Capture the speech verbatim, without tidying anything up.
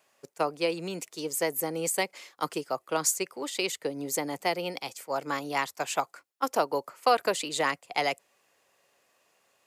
tagjai mind képzett zenészek, akik a klasszikus és könnyű zeneterén egyformán jártasak. A tagok Farkas Izsák, elek